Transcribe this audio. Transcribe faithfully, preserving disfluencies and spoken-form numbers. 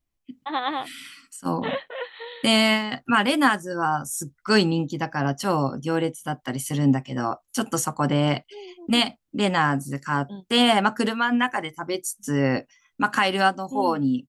そう。で、まあ、レナーズはすっごい人気だから超行列だったりするんだけど、ちょっとそこで、ね、レナーズ買っうん、て、まあ、車の中で食べつつ、まあ、カイルアのうん、方に